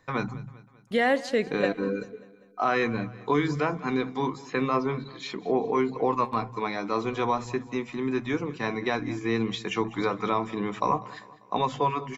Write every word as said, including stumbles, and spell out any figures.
Demedim. Gerçekten. Ee, aynen. O yüzden hani bu senin az önce şimdi o, o yüzden oradan aklıma geldi. Az önce bahsettiğim filmi de diyorum ki hani gel izleyelim işte çok güzel dram filmi falan. Ama sonra